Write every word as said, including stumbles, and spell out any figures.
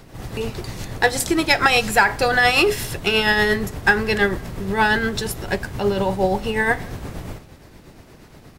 I'm just gonna get my X-Acto knife and I'm gonna run just like a little hole here.